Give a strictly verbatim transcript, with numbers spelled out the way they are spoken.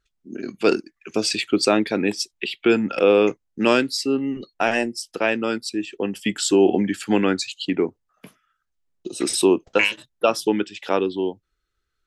wa- was ich kurz sagen kann, ist, ich bin äh, neunzehn, eins Komma dreiundneunzig und wieg so um die fünfundneunzig Kilo. Das ist so, das ist das, womit ich gerade so